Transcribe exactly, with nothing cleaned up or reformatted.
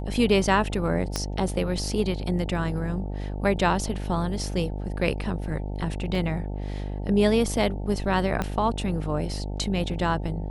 A few days afterwards, as they were seated in the drawing room, where Jos had fallen asleep with great comfort after dinner, Amelia said with rather a faltering voice to Major Dobbin,